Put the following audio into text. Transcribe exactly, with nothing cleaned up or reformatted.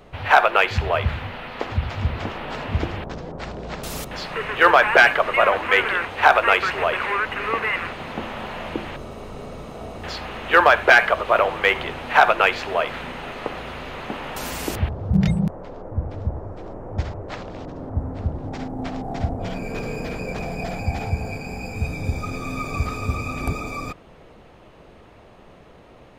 Have a nice life. You're my backup if I don't make it. Have a nice life. You're my backup if I don't make it. Have a nice life.